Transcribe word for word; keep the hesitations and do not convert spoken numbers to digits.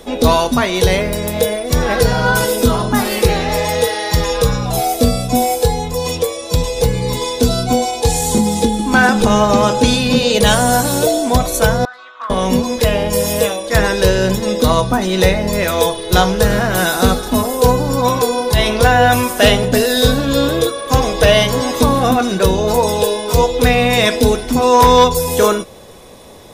ก็ไปแล้วก็ไปแล้วมาพอตีน้ำหมดสายของแก้วเจริญก็ไปแล้วลำหน้าโพแต่งลำแต่งตื้อห้องแต่งคอนโดพวกแม่ปุดโทจน